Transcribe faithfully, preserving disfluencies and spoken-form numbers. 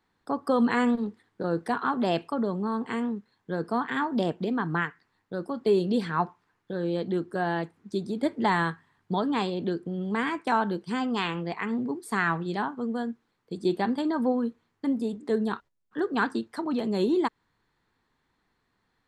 có cơm ăn, rồi có áo đẹp, có đồ ngon ăn, rồi có áo đẹp để mà mặc, rồi có tiền đi học, rồi được uh, chị chỉ thích là mỗi ngày được má cho được hai ngàn rồi ăn bún xào gì đó vân vân, thì chị cảm thấy nó vui. Nên chị từ nhỏ lúc nhỏ chị không bao giờ nghĩ là